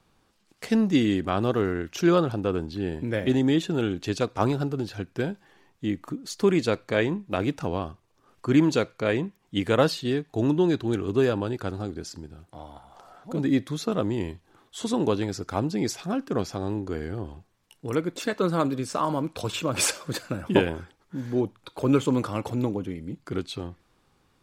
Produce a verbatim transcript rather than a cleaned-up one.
캔디 만화를 출간을 한다든지 네. 애니메이션을 제작 방영한다든지 할 때 이 그 스토리 작가인 나기타와 그림 작가인 이가라시의 공동의 동의를 얻어야만이 가능하게 됐습니다. 그런데 아... 이 두 사람이 소송 과정에서 감정이 상할 대로 상한 거예요. 원래 그 친했던 사람들이 싸움하면 더 심하게 싸우잖아요. 예. 뭐 건널 수 없는 강을 건넌 거죠 이미. 그렇죠.